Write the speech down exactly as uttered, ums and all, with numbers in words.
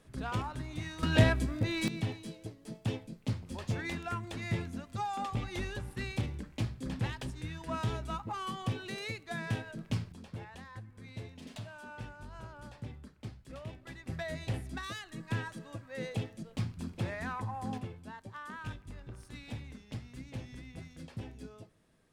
Darling, you left me for three long years ago. You see that you were the only girl that I'd really love. Your pretty face, smiling eyes, good ways, they are all that I can see.